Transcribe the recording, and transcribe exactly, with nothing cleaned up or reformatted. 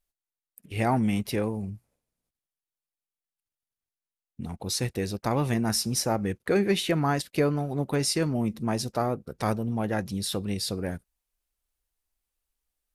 Realmente eu. Não, com certeza. Eu tava vendo assim, sabe? Porque eu investia mais, porque eu não, não conhecia muito, mas eu tava, tava dando uma olhadinha sobre, sobre a.